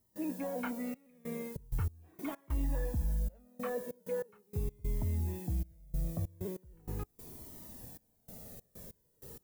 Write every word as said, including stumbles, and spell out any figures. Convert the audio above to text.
Things get easy, not easy, let it get easy.